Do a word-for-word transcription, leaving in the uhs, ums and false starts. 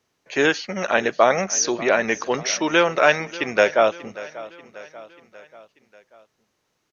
Kirchen, eine Bank sowie eine Grundschule und einen Kindergarten.